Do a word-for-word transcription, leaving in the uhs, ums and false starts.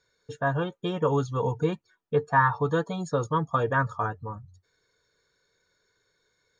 کشورهای غیر عضو اوپک به تعهدات این سازمان پایبند خواهد ماند.